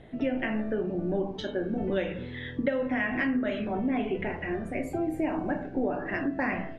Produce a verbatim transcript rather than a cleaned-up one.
kiêng ăn từ mùng một cho tới mùng mười. Đầu tháng ăn mấy món này thì cả tháng sẽ xui xẻo mất của hãng tài.